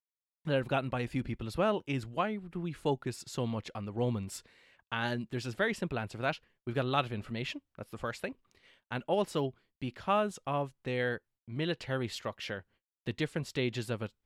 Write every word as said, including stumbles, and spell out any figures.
that I've gotten by a few people as well is, why do we focus so much on the Romans? And there's a very simple answer for that. We've got a lot of information. That's the first thing. And also, because of their military structure, the different stages of it